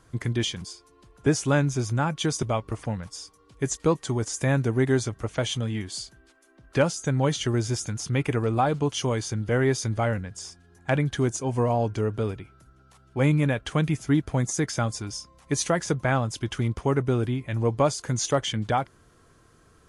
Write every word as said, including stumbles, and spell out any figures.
conditions. This lens is not just about performance. It's built to withstand the rigors of professional use. Dust and moisture resistance make it a reliable choice in various environments, adding to its overall durability. Weighing in at twenty-three point six ounces, it strikes a balance between portability and robust construction.